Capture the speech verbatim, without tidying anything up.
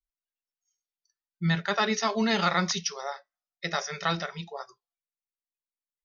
Merkataritza gune garrantzitsua da, eta zentral termikoa du.